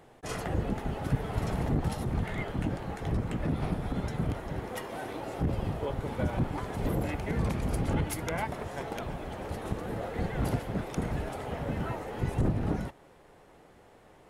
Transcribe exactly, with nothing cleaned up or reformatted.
Welcome back. Thank you. Good to be back.